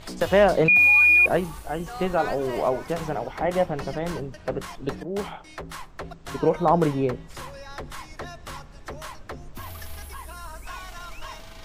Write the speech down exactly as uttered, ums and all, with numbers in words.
انت فاهم عايز عايز تزعل او او تحزن او حاجه، فانت فاهم انت بت... بتروح بتروح لعمرو دياب.